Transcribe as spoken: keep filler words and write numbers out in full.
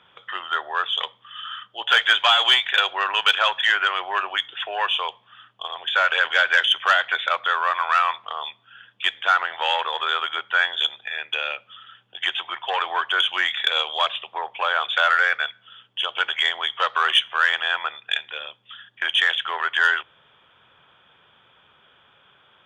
to prove their worth. So we'll take this bye week. Uh, we're a little bit healthier than we were the week before, so uh, I'm excited to have guys extra practice out there running around, um, getting timing involved, all the other good things, and, and uh, get some good quality work this week, uh, watch the World play on Saturday, and then jump into game week preparation for A and M and, and uh, get a chance to go over to Jerry's